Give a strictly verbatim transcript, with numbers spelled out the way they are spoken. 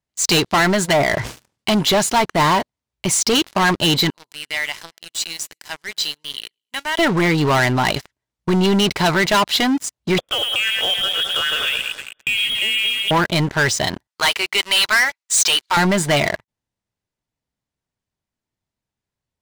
State Farm is there. And just like that, a State Farm agent will be there to help you choose the coverage you need, no matter where you are in life. When you need coverage options, you're or in person. Like a good neighbor, State Farm is there.